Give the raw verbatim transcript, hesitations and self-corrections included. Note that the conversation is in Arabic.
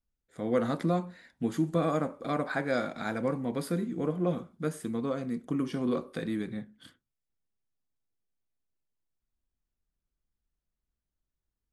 فهو انا هطلع واشوف بقى اقرب اقرب حاجه على مرمى بصري واروح لها، بس الموضوع يعني كله مش هياخد وقت تقريبا يعني.